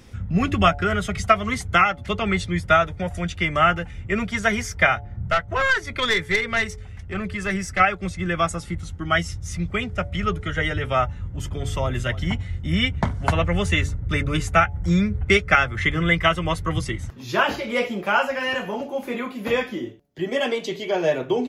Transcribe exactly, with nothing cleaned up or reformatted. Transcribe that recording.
Muito bacana, só que estava no estado, totalmente no estado, com a fonte queimada. Eu não quis arriscar, tá? Quase que eu levei, mas eu não quis arriscar. Eu consegui levar essas fitas por mais cinquenta pila do que eu já ia levar os consoles aqui. E vou falar pra vocês, o Play dois tá impecável. Chegando lá em casa eu mostro pra vocês. Já cheguei aqui em casa, galera, vamos conferir o que veio aqui. Primeiramente aqui, galera, Donkey